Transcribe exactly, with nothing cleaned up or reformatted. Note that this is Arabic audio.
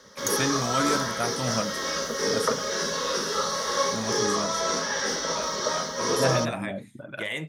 فيلم وورير بتاع توم هاردي مثلا. لا لا لا لا لا. يعني انت